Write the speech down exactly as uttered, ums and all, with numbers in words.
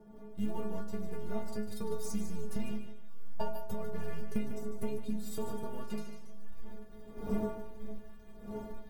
You are watching the last episode of season three of Thought Behind Things. Thank you so much for watching.